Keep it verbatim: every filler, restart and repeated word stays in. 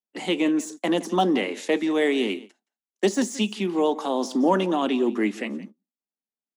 Higgins, and it's Monday, February eighth. This is C Q Roll Call's morning audio briefing.